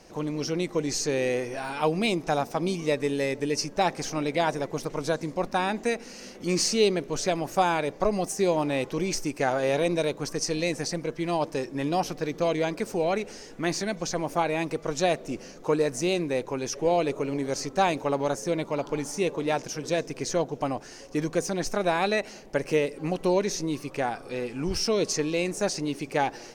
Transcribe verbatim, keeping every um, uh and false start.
Con il Museo Nicolis eh, aumenta la famiglia delle, delle città che sono legate da questo progetto importante, insieme possiamo fare promozione turistica e rendere queste eccellenze sempre più note nel nostro territorio e anche fuori, ma insieme possiamo fare anche progetti con le aziende, con le scuole, con le università, in collaborazione con la polizia e con gli altri soggetti che si occupano di educazione stradale, perché motori significa eh, lusso, eccellenza, significa